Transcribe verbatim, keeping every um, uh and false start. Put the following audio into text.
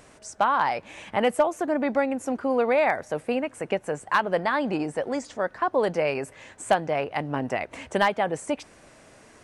spy. And it's also going to be bringing some cooler air. So Phoenix, it gets us out of the nineties, at least for a couple of days, Sunday and Monday. Tonight down to six.